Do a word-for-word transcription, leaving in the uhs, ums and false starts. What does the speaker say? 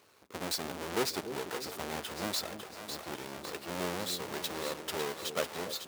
producing a holistic look as a financial news cycle, including breaking news, original editorial perspectives,